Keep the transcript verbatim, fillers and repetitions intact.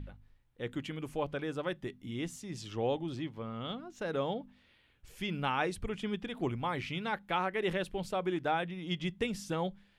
é que o time do Fortaleza vai ter. E esses jogos, Ivan, serão finais para o time tricolor. Imagina a carga de responsabilidade e de tensão